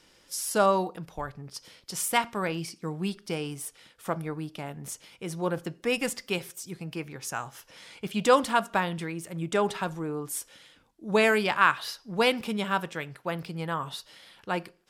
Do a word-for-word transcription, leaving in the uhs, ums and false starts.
So important to separate your weekdays from your weekends is one of the biggest gifts you can give yourself. If you don't have boundaries and you don't have rules, where are you at? When can you have a drink? When can you not? Like,